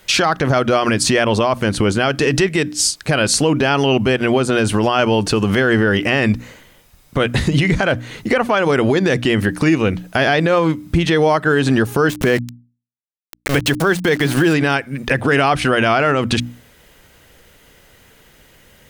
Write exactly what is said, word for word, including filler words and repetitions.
shocked of how dominant Seattle's offense was. Now, it, it did get kind of slowed down a little bit, and it wasn't as reliable until the very, very end. But you gotta you gotta find a way to win that game for Cleveland. I, I know P J Walker isn't your first pick, but your first pick is really not a great option right now. I don't know if just